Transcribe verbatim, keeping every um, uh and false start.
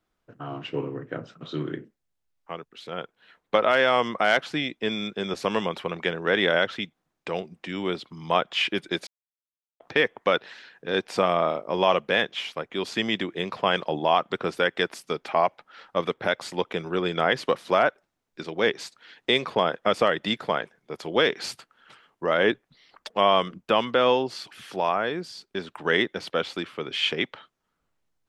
uh, shoulder workouts. Absolutely. one hundred percent. But I um I actually in in the summer months when I'm getting ready, I actually don't do as much. It's it's pick, but it's uh, a lot of bench. Like you'll see me do incline a lot because that gets the top of the pecs looking really nice, but flat is a waste. Incline, uh, sorry, decline, that's a waste, right? Um, dumbbells, flies is great, especially for the shape.